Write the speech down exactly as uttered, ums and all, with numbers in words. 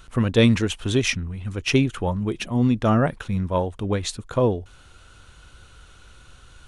From a dangerous position, we have achieved one which only directly involved a waste of coal.